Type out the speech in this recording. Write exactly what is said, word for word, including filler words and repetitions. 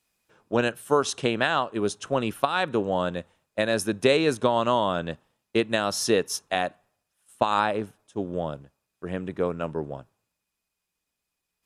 When it first came out, it was twenty-five to one, and as the day has gone on, it now sits at five to one for him to go number one.